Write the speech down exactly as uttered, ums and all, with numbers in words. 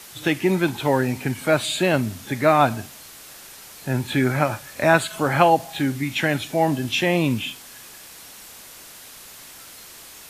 Let's take inventory and confess sin to God and to ask for help to be transformed and changed.